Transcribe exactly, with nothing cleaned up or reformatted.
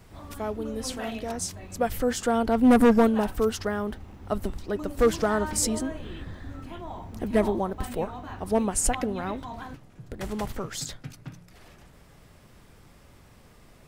if I win this round, guys. It's my first round. I've never won my first round of the like the first round of the season. I've never won it before. I've won my second round, but never my first.